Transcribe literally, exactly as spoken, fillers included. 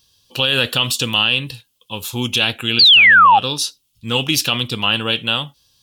player that comes to mind of who Jack Grealish kind of models, nobody's coming to mind right now.